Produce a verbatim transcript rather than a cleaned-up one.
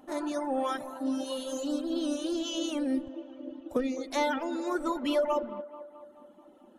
الرحيم قل أعوذ برب